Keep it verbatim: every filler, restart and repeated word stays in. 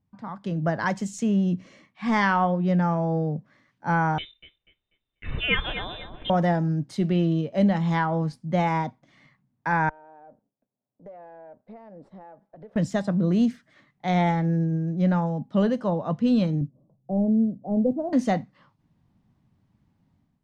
talking, but I just see how, you know, uh, for them to be in a house that uh, their parents have a different set of belief and, you know, political opinion. And, and the parents said,